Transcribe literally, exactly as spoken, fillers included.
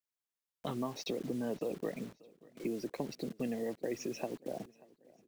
A master at the Nurburgring, he was a constant winner of races held there.